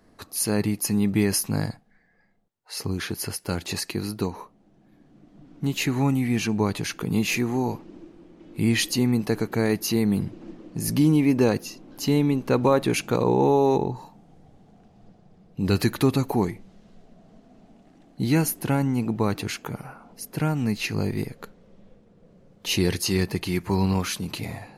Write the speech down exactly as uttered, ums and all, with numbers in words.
«Царица небесная!» — слышится старческий вздох. «Ничего не вижу, батюшка, ничего. Ишь, темень-то какая темень! Сги не видать! Темень-то, батюшка, ох!» «Да ты кто такой?» «Я странник, батюшка, странный человек». «Черти такие полуношники,